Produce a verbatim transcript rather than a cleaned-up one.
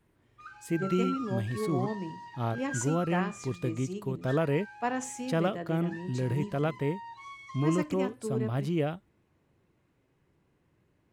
ᱥᱤᱫᱫᱤ, ᱢᱚᱦᱤᱥᱩᱨ ᱟᱨ ᱜᱳᱣᱟ ᱨᱮᱱ ᱯᱚᱨᱛᱩᱜᱤᱡᱽ ᱠᱚ ᱛᱟᱞᱟᱨᱮ ᱪᱟᱞᱟᱜ ᱠᱟᱱ ᱞᱟᱹᱲᱦᱟᱹᱭ ᱛᱟᱞᱟᱛᱮ ᱢᱩᱞᱚᱛᱚ ᱥᱚᱢᱵᱷᱟᱡᱤᱭᱟᱜ